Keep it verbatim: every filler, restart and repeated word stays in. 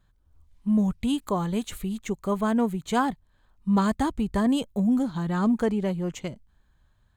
મોટી college fee ચૂકવવાનો વિચાર માતાપિતાની ઊંઘ હરામ કરી રહ્યો છે.